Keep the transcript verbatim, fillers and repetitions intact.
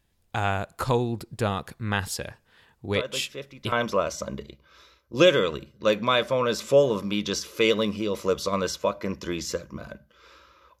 uh, cold, dark matter, which... Like fifty times last Sunday. Literally. Like, my phone is full of me just failing heel flips on this fucking three-set, man.